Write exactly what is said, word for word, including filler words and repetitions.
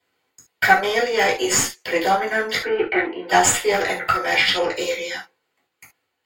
Camellia is predominantly an industrial and commercial area.